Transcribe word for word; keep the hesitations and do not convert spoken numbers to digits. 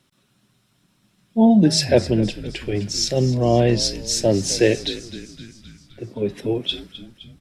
All this happened between sunrise and sunset, the boy thought.